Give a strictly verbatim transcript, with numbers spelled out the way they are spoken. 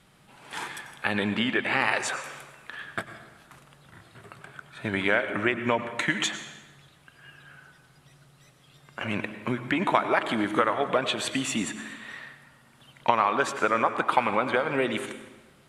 And indeed it has. So here we go, red knob coot. I mean, we've been quite lucky. We've got a whole bunch of species on our list that are not the common ones. We haven't really